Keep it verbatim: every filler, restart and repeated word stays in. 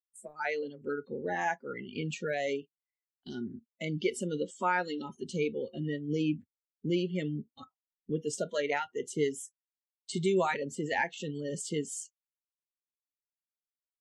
file in a vertical rack or an in tray, um, and get some of the filing off the table, and then leave leave him with the stuff laid out that's his to-do items, his action list, his